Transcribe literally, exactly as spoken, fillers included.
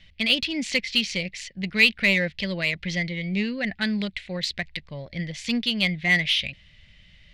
In eighteen sixty-six, the great crater of Kilauea presented a new and unlooked-for spectacle in the sinking and vanishing.